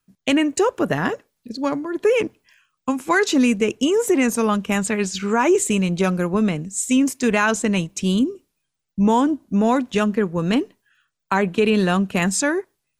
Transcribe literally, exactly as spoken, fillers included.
And on top of that, there's one more thing. Unfortunately, the incidence of lung cancer is rising in younger women. Since two thousand eighteen, more, more younger women are getting lung cancer